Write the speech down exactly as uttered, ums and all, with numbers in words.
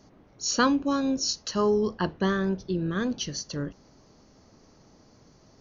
Someone stole a bank in Manchester.